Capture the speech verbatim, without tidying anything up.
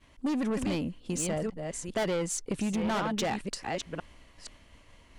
"Leave it with me," he said. "That is, if you do not object."